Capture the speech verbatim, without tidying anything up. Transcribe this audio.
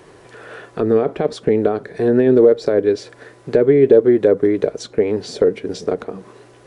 on the laptop screen dock, and the name of the website is w w w dot screen surgeons dot com.